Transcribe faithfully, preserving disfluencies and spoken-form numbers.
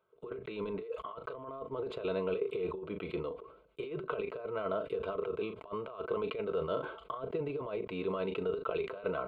ഒരു ടീമിൻ്റെ ആക്രമണാത്മക ചലനങ്ങളെ ഏകോപിപ്പിക്കുന്നു. ഏത് കളിക്കാരനാണ് യഥാർത്ഥത്തിൽ പന്ത് ആക്രമിക്കേണ്ടതെന്ന് ആത്യന്തികമായി തീരുമാനിക്കുന്നത് കളിക്കാരനാണ്.